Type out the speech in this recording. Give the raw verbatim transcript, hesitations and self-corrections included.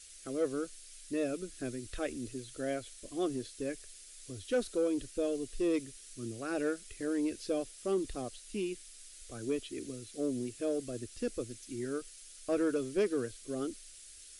However, Neb, having tightened his grasp on his stick, was just going to fell the pig when the latter, tearing itself from Top's teeth, by which it was only held by the tip of its ear, uttered a vigorous grunt,